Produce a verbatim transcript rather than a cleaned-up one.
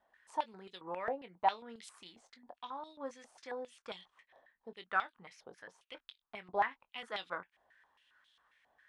Suddenly the roaring and bellowing ceased, and all was as still as death, though the darkness was as thick and black as ever.